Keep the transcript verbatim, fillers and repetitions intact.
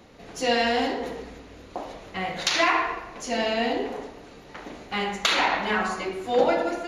turn, and clap, turn, and clap. Now step forward with the